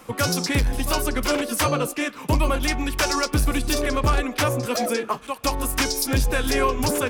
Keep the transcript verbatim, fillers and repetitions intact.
Ganz okay, nichts Außergewöhnliches, aber das geht. Und weil mein Leben nicht Battle Rap ist, würde ich dich gerne mal bei einem Klassentreffen sehen. Ach, doch, doch, das gibt's nicht. Der Leon muss sein